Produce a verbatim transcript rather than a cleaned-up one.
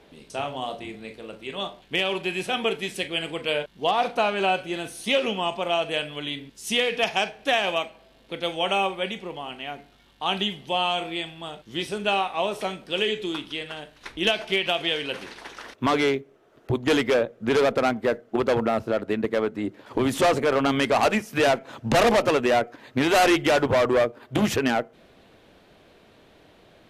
මේ සාමා තීරණය කළා තියෙනවා. මේ අවුරුද්දේ දෙසැම්බර් තිස් එක වෙනකොට වාර්තා වෙලා තියෙන සියලුම අපරාධයන් වලින් සියයට හැත්තෑවකට වඩා වැඩි ප්‍රමාණයක් අනිවාර්යයෙන්ම විසඳා අවසන් කළ යුතුයි කියන ඉලක්කයට අපි අවිල්ලා තියෙනවා. මගේ පුද්ගලික දිරගතන අංකයක් ඔබ තමුන්නාන්සලාට දෙන්න කැමති. ඔබ විශ්වාස කරනවා නම් මේක හදිස්සි දෙයක්, බරපතල දෙයක්, නිලධාරියෙක්ගේ අඩුපාඩුවක්, දූෂණයක්.